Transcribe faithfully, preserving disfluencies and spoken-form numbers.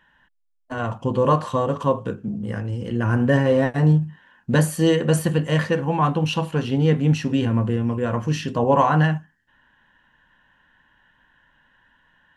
قدرات خارقة ب- يعني اللي عندها يعني. بس بس في الآخر هم عندهم شفرة جينية بيمشوا بيها، ما, بي ما بيعرفوش يطوروا عنها.